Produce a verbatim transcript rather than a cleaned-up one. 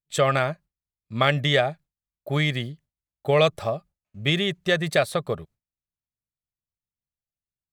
ଚଣା, ମାଣ୍ଡିଆ, କୁଇରି, କୋଳଥ, ବିରି ଇତ୍ୟାଦି ଚାଷ କରୁ ।